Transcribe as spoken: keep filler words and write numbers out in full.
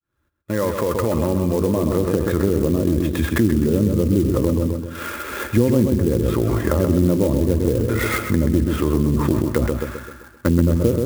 När jag fört honom och de andra sex rövarna ut till Skulön för att lura dem. Jag var inte klädd så. Jag hade mina vanliga kläder, mina byxor och min skjorta. Men mina fötter